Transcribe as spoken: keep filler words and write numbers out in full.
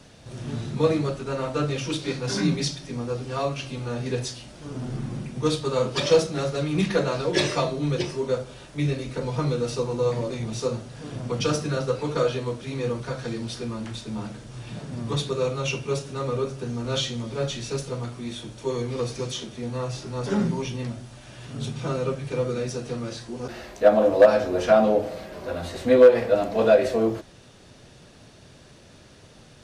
Molimo te da nam dadneš uspjeh na svim ispitima, na dunjalučkim, na hiretskim. Gospodar, počasti nas da mi nikada ne obukamo umet tvoga miljenika Muhammeda sallallahu alaihi wa sallam. Počasti nas da pokažemo primjerom kakav je musliman muslimanka. Gospodar naš, oprosti nama, roditeljima, našima, braći i sestrama koji su u tvojoj milosti otišli prije nas, nas pridruži njima. Subhana rabbika rabbil izzati amma yasifun. Ja molim Allaha dželle šanuhu da nam se smiluje, da nam podari svoju